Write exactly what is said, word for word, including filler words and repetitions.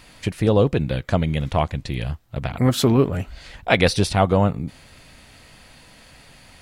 should feel open to coming in and talking to you about it. Absolutely. I guess just how going